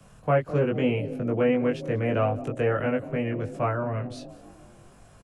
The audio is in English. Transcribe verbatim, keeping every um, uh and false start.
quite clear to me from the way in which they made off that they are unacquainted with firearms.